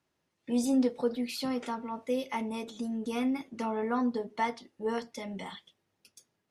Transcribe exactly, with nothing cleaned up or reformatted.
L'usine de production est implantée à Nedlingen dans le land de Bade-Wurtemberg.